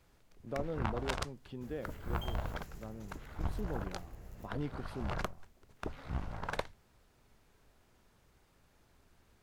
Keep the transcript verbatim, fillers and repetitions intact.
나는 머리가 좀 긴데 그래도 나는 곱슬머리야. 많이 곱슬머리야.